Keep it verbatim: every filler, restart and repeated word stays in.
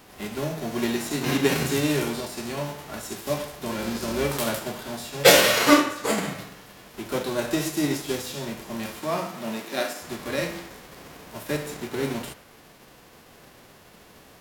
Et donc, on voulait laisser une liberté aux enseignants assez forte dans la mise en œuvre, dans la compréhension. Et quand on a testé les situations les premières fois, dans les classes de collègues, en fait, les collègues ont